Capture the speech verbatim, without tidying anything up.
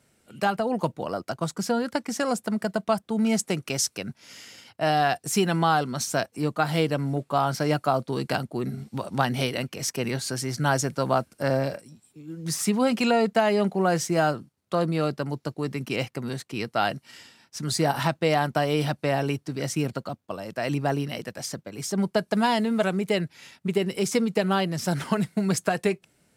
täältä ulkopuolelta, koska se on jotakin sellaista, mikä tapahtuu miesten kesken ää, siinä maailmassa, joka heidän mukaansa jakautuu ikään kuin vain heidän kesken, jossa siis naiset ovat ää, sivuhenkilöitä, jonkunlaisia toimijoita, mutta kuitenkin ehkä myöskin jotain semmoisia häpeään tai ei häpeään liittyviä siirtokappaleita, eli välineitä tässä pelissä. Mutta että mä en ymmärrä, miten, miten ei se mitä nainen sanoo, niin mun mielestä te,